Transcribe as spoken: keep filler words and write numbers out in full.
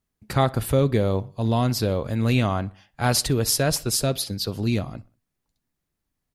Cacafogo, Alonso, and Leon as to assess the substance of Leon.